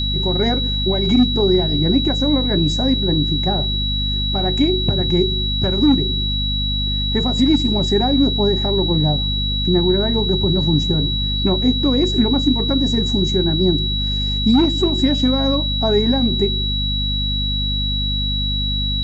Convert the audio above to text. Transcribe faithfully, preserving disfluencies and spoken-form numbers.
correr o al grito de alguien. Hay que hacerlo organizada y planificada. ¿Para qué? Para que perdure. Es facilísimo hacer algo y después dejarlo colgado, inaugurar algo que después no funcione. No, esto es, lo más importante es el funcionamiento. Y eso se ha llevado adelante